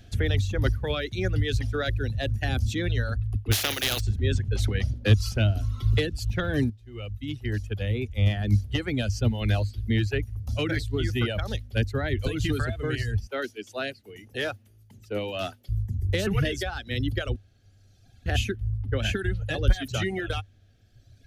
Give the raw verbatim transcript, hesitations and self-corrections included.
It's Phoenix, Jim McCroy, Ian the music director, and Ed Paff Junior with somebody else's music this week. It's uh, Ed's turn to uh, be here today and giving us someone else's music. Otis Thank was you the for uh, coming. That's right. Thank Otis you was for the first to start this last week. Yeah. So, uh, Ed, so what has, do you got, man? You've got a sure. Go ahead. Sure do. I'll let you talk Junior.